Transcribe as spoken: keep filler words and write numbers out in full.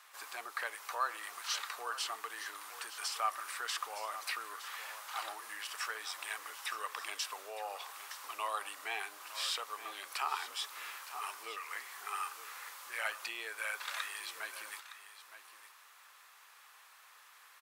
The Democratic Party would support somebody who did the stop and frisk law and threw, I won't use the phrase again, but threw up against the wall minority men several million times, uh, literally. Uh, the idea that he's making it